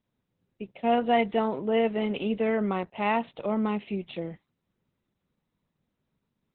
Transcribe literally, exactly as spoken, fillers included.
because I don't live in either my past or my future.